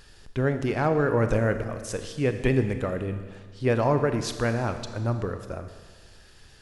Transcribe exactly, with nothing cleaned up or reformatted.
During the hour or thereabouts that he had been in the garden, he had already spread out a number of them.